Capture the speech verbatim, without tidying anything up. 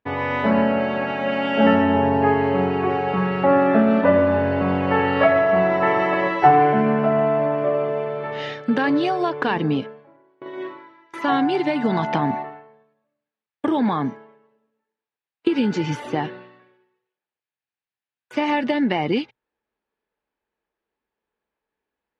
Daniella Karmi, Samir və Yonatan. Roman. Birinci hissə. Səhərdən bəri